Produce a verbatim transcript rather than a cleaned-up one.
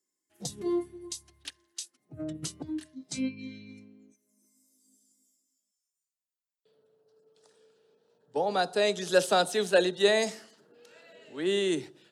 Bon matin, Église Le Sentier, vous allez bien? Oui.